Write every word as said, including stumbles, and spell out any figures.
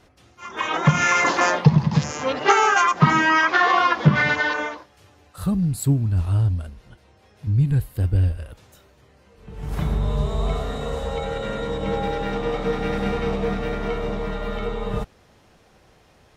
خمسون عاما من الثبات.